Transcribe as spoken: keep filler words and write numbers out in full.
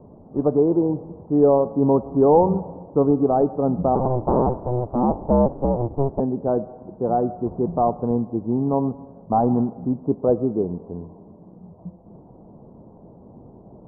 übergebe ich für die Motion sowie die weiteren im Zuständigkeitsbereich des Departements Innern meinem Vizepräsidenten.